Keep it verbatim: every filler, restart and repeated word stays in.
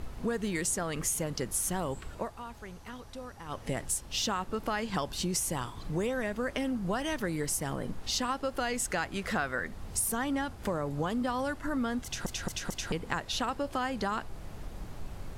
Whether you're selling scented soap or offering outdoor outfits, Shopify helps you sell. Wherever and whatever you're selling, Shopify's got you covered. Sign up for a one dollar per month trial tr- tr- tr- at Shopify dot com.